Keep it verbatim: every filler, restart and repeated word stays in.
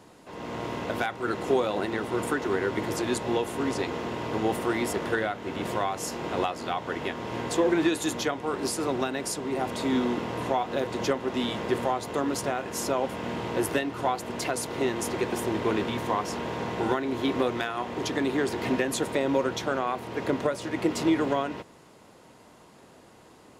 evaporator coil in your refrigerator because it is below freezing. It will freeze, it periodically defrosts, allows it to operate again. So what we're going to do is just jumper. This is a Lennox, so we have to have to jumper the defrost thermostat itself, as then cross the test pins to get this thing to go into defrost. We're running heat mode now. What you're going to hear is the condenser fan motor turn off, the compressor to continue to run.